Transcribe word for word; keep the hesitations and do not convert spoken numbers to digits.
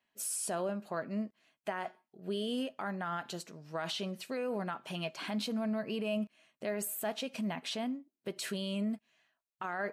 It's so important that we are not just rushing through. We're not paying attention when we're eating. There is such a connection between our